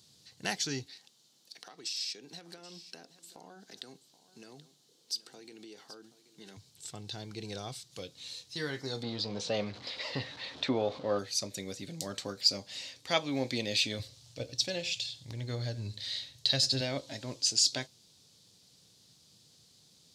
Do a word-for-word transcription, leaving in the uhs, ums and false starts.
And actually, I probably shouldn't have gone that far. I don't know. It's probably going to be a hard, you know, fun time getting it off, but theoretically I'll be using the same tool or something with even more torque, so probably won't be an issue, but it's finished. I'm going to go ahead and test it out. I don't suspect